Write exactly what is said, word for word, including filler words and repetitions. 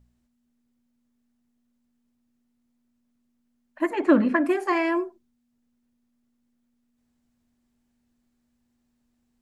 Thế thì thử đi Phan Thiết xem.